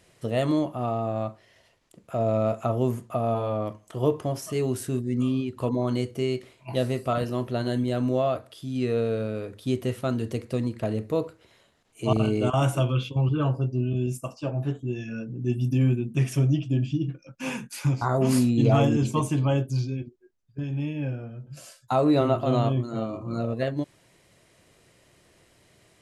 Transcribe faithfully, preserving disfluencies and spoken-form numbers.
vraiment à, à, à rev- à repenser aux souvenirs, comment on était. Il y avait par exemple un ami à moi qui, euh, qui était fan de Tectonic à l'époque. Ah, Et là, ça va changer en fait de sortir en fait les- des vidéos de Texonic de lui. ah oui, Il ah va, oui, je pense c'est- qu'il va être gê- gêné euh, ah oui, on a, comme on a, jamais, on a, on quoi. a vraiment